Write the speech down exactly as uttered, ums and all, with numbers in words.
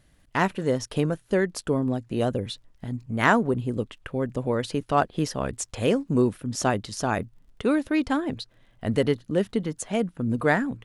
After this came a third storm like the others, and now when he looked toward the horse he thought he saw its tail move from side to side two or three times, and that it lifted its head from the ground.